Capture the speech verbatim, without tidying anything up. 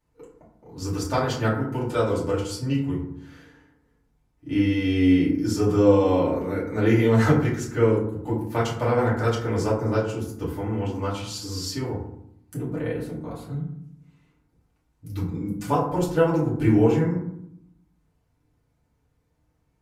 За да станеш някой, първо трябва да разбереш, че си никой. И за да, нали, има една приказка, това, че правя една крачка назад, не значи, че отстъпвам, може да значи, че се засилва. Добре, съгласен. Това просто трябва да го приложим